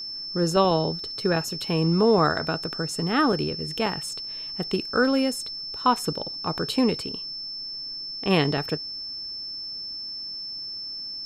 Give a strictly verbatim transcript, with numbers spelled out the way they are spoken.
resolved to ascertain more about the personality of his guest at the earliest possible opportunity. And after